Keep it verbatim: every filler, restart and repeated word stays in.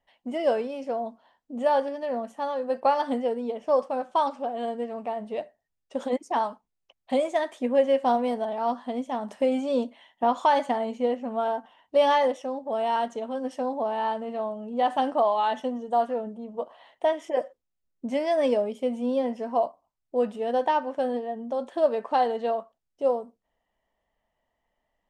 你就有一种，你知道就是那种相当于被关了很久的野兽突然放出来的那种感觉，就很想很想体会这方面的，然后很想推进，然后幻想一些什么恋爱的生活呀、结婚的生活呀，那种一家三口啊，甚至到这种地步。但是你真正的有一些经验之后，我觉得大部分的人都特别快的就就